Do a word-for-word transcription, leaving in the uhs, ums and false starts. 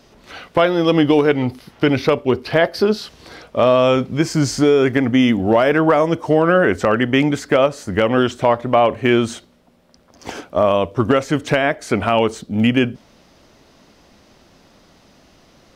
Finally, let me go ahead and finish up with taxes. Uh, this is uh, going to be right around the corner. It's already being discussed. The governor has talked about his uh, progressive tax and how it's needed